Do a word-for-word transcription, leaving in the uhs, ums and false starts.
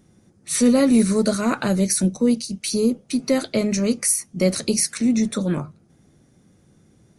Cela lui vaudra avec son coéquipier Peter Hendricks d'être exclu du tournoi.